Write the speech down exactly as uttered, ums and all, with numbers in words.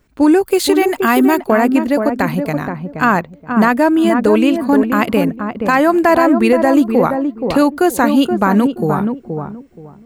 ᱯᱩᱞᱚᱠᱮᱥᱤ ᱨᱮᱱ ᱟᱭᱢᱟ ᱠᱚᱲᱟ ᱜᱤᱫᱽᱨᱟᱹ ᱠᱚ ᱛᱟᱦᱮᱸ ᱠᱟᱱᱟ ᱟᱨ ᱱᱟᱜᱟᱢᱤᱭᱟᱹ ᱫᱚᱞᱤᱞ ᱠᱷᱚᱱ ᱟᱡ ᱨᱮᱱ ᱛᱟᱭᱚᱢ ᱫᱟᱨᱟᱢ ᱵᱤᱨᱟᱹᱫᱟᱹᱞᱤ ᱠᱚᱣᱟᱜ ᱴᱷᱟᱹᱣᱠᱟᱹ ᱥᱟᱹᱦᱤᱡ ᱵᱟᱹᱱᱩᱜ ᱠᱚᱣᱟ ᱾